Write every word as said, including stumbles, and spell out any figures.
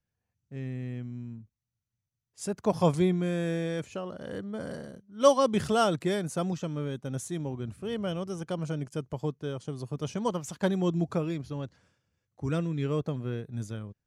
סט כוכבים אפשר, לא רע בכלל, כן? שמו שם את הנשיא מורגן פרימן, עוד איזה כמה שאני קצת פחות עכשיו זוכר את השמות, אבל שחקנים מאוד מוכרים, זאת אומרת, כולנו נראה אותם ונזהה אותם.